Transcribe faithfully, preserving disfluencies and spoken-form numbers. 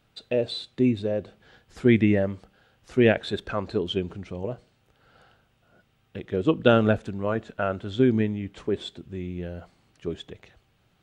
S D Z three D M three axis pan tilt zoom controller. It goes up, down, left and right, and to zoom in you twist the uh, joystick.